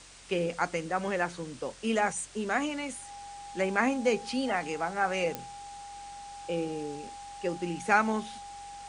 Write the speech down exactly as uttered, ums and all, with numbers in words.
que atendamos el asunto. Y las imágenes, la imagen de China que van a ver, eh, que utilizamos